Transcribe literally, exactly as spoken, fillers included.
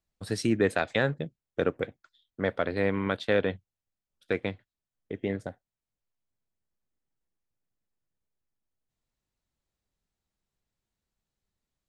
No sé si desafiante, pero pues me parece más chévere. ¿Usted qué? ¿Qué piensa?